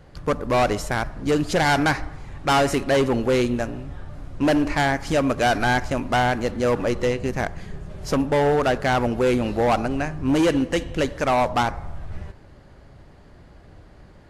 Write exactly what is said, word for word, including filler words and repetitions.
bột bò để sát dương tràn nè đòi dịch đây vùng về nâng mình tha khi mà cả na khi ba nhiệt nhôm ấy tế cứ thà sâm bô đại ca vùng về vùng vòn nâng đó miền tích lịch cò bạt